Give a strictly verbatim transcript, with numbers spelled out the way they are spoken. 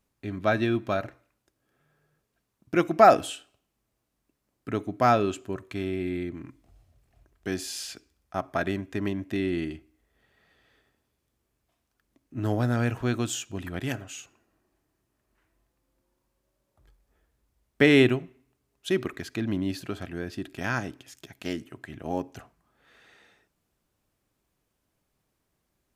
en Valledupar, preocupados, preocupados porque pues aparentemente no van a haber Juegos Bolivarianos. Pero, sí, porque es que el ministro salió a decir que ay, que es que aquello, que lo otro.